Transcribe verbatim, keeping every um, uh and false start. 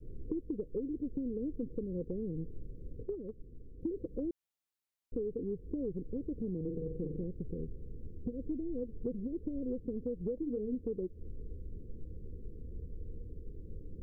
fifty to eighty percent less than similar brands. Plus, take all that you save and overcome money on your practices. Help your dog with high-quality essentials will be willing for the